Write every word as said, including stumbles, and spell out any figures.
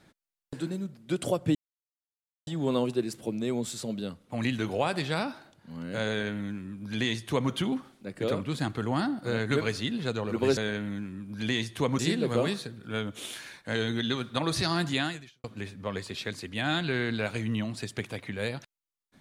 Donnez-nous deux, trois pays où on a envie d'aller se promener, où on se sent bien. Bon, l'île de Groix, déjà. Ouais. Euh, les Tuamotu. D'accord. Les Tuamotu, c'est un peu loin. Euh, le, le Brésil, j'adore le, le Brésil. Euh, les Tuamotu, bah, oui. Le, euh, le, dans l'océan Indien, il y a des choses. Les, bon, les Seychelles, c'est bien. Le, la Réunion, c'est spectaculaire.